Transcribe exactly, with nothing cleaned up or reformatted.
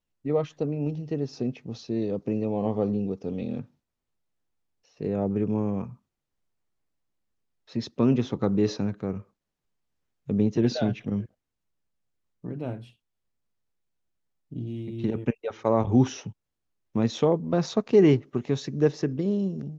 E eu acho também muito interessante você aprender uma nova língua também, né? Você abre uma. Você expande a sua cabeça, né, cara? É bem Verdade, interessante mesmo. verdade. Eu queria E aprender a falar russo, mas só, mas só querer, porque eu sei que deve ser bem.